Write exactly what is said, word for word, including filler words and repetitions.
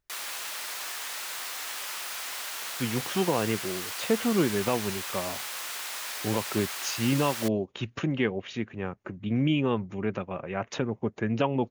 그 육수가 아니고 채소를 내다 보니까 뭔가 그 진하고 깊은 게 없이 그냥 그 밍밍한 물에다가 야채 넣고 된장 넣고